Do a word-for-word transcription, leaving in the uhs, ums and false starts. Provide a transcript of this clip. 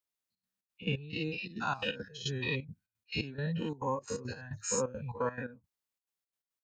Immediately after reading, he went to Watford and for inquiry.